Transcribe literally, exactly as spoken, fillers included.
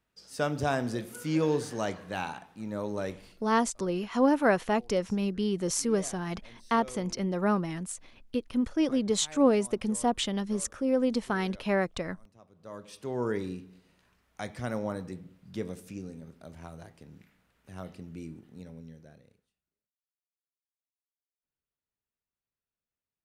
Sometimes it feels like that, you know, like... Lastly, however effective may be the suicide, absent in the romance, it completely destroys the conception of his clearly defined character. On top of dark story, I kind of wanted to give a feeling of, of how that can, how it can be, you know, when you're that age.